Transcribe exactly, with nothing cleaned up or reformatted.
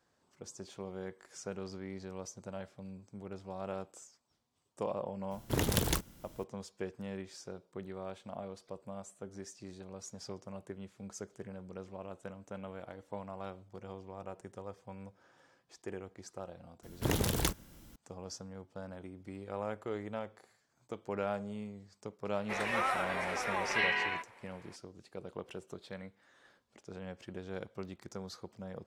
prostě člověk se dozví, že vlastně ten iPhone bude zvládat to a ono. A potom zpětně, když se podíváš na i O S patnáct, tak zjistíš, že vlastně jsou to nativní funkce, které nebude zvládat jenom ten nový iPhone, ale bude ho zvládat i telefon čtyři roky starý. No. Takže tohle se mně úplně nelíbí, ale jako jinak to podání, to podání za mě fajn. Já jsem asi radši, ty keynoty jsou teďka takhle předtočený, protože mně přijde, že Apple díky tomu schopný